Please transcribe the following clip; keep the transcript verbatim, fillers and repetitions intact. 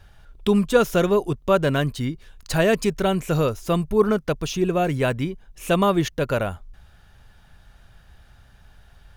तुमच्या सर्व उत्पादनांची छायाचित्रांसह संपूर्ण तपशीलवार यादी समाविष्ट करा.